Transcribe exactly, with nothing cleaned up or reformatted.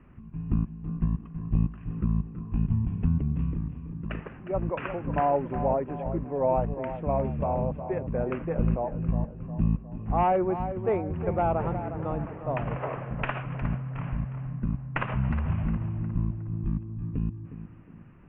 You haven't got to put miles away, just good variety, slow, fast, bit of belly, bit of top. I would think about one hundred ninety-five.